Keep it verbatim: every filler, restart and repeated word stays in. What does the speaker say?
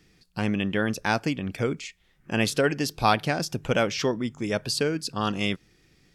I am an endurance athlete and coach, and I started this podcast to put out short weekly episodes on a